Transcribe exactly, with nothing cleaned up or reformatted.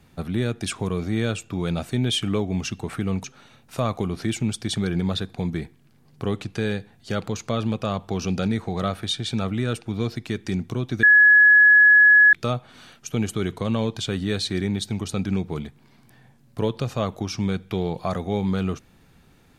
Αυλία της χοροδίας του Εναθήνες Συλλόγου Μουσικοφίλων θα ακολουθήσουν στη σημερινή μας εκπομπή. Πρόκειται για αποσπάσματα από ζωντανή ηχογράφηση συναυλίας που δόθηκε την πρώτη Δεκεμβρίου στον ιστορικό ναό της Αγίας Ειρήνης στην Κωνσταντινούπολη. Πρώτα θα ακούσουμε το αργό μέλος